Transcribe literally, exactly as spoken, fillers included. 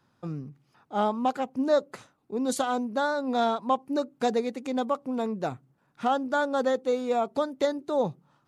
uh, makapnek uno saan da nga mapnek kadagiti kinabak nang da. Handa nga dati uh, kontento